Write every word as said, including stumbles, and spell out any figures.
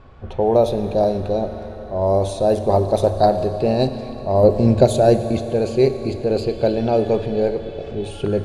थोड़ा सा इनका इनका और साइज़ को हल्का सा काट देते हैं और इनका साइज़ इस तरह से इस तरह से कर लेना। उसका फिर सिलेक्ट